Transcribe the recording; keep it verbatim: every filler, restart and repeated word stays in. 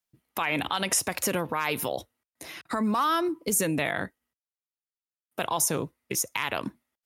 by an unexpected arrival. Her mom is in there, but also is Adam.